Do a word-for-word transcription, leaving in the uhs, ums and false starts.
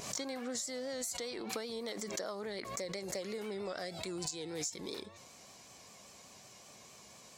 Sini berusaha setiap upaya nak tutup aurat. Kadang-kadang memang ada ujian macam ni.